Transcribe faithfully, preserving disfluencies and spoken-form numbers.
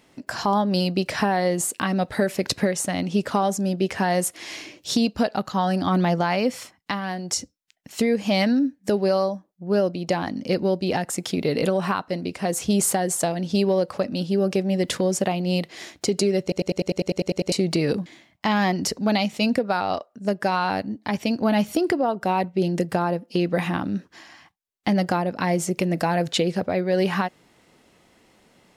call me because I'm a perfect person. He calls me because he put a calling on my life, and through him, the will will be done. It will be executed. It'll happen because he says so, and he will equip me. He will give me the tools that I need to do the thing to do. And when I think about the God, I think when I think about God being the God of Abraham and the God of Isaac and the God of Jacob, I really had